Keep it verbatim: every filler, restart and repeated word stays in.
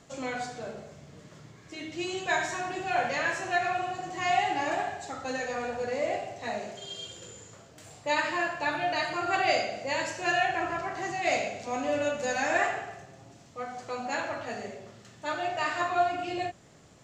master चिट्ठी box गुड़िक dance जगह मान थाए ना छक जगह मान थाए क्या डाक घरे डांस द्वारा टंका पठा जाए मनी ऑर्डर द्वारा टंका पठा जाए क्या